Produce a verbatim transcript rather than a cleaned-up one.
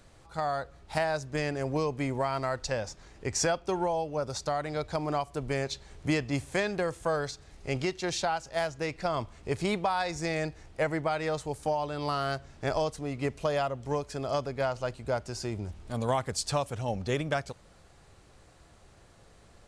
Card has been and will be Ron Artest. Accept the role, whether starting or coming off the bench. Be a defender first and get your shots as they come. If he buys in, everybody else will fall in line, and ultimately you get play out of Brooks and the other guys like you got this evening. And the Rockets tough at home, dating back to